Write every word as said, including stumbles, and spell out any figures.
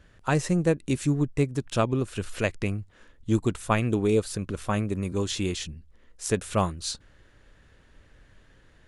I think that if you would take the trouble of reflecting, you could find a way of simplifying the negotiation, said Franz.